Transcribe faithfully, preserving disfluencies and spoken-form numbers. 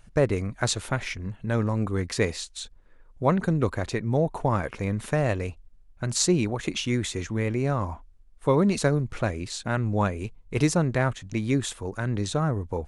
bedding as a fashion no longer exists, one can look at it more quietly and fairly, and see what its uses really are, for in its own place and way it is undoubtedly useful and desirable.